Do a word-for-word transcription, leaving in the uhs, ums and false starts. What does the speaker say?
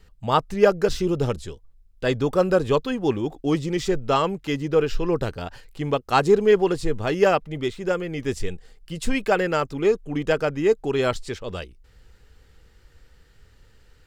মাতৃআজ্ঞা শিরোধার্য। তাই দোকানদার যতই বলুক ওই জিনিসের দাম কেজি দরে ষোল টাকা কিংবা কাজের মেয়ে বলেছে ভাইয়া আপনি বেশি দামে নিতেছেন, কিছুই কানে না তুলে কুড়ি টাকা দিয়ে করে আসছে সদাই